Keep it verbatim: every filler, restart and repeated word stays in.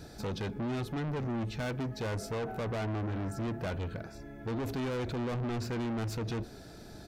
ساجد نیازمند رویکردی جذاب و برنامه‌ریزی دقیق است. به گفته آیت الله ناصری مساجد